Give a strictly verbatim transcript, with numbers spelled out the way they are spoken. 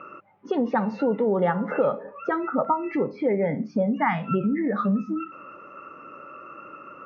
镜像速度量测将可帮助确认潜在凌日恒星。